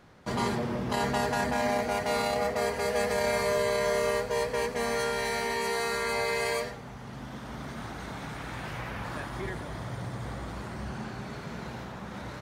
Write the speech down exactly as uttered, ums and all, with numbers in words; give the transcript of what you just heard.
Peterbilt.